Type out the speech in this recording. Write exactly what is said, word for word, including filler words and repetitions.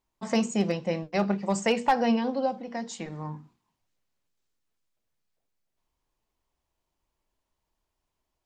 ofensiva, entendeu? Porque você está ganhando do aplicativo.